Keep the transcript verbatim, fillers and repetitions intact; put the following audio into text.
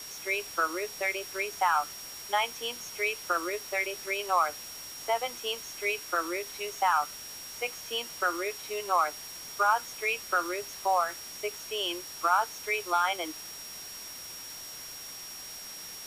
Street for Route thirty-three South, nineteenth Street for Route thirty-three North, seventeenth Street for Route two South, sixteenth for Route two North, Broad Street for Routes four, sixteen, Broad Street Line and